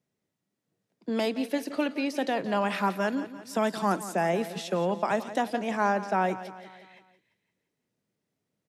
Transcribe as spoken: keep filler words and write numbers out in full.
Maybe physical abuse, I don't know, I haven't, so I can't say for sure, but I've definitely had, like,